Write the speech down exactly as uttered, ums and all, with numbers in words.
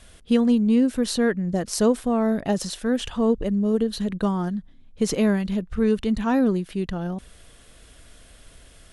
He only knew for certain that so far as his first hope and motives had gone, his errand had proved entirely futile.